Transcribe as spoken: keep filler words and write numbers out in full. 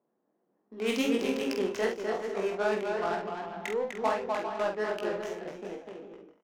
Leading indicators of labor demand, dew point further gives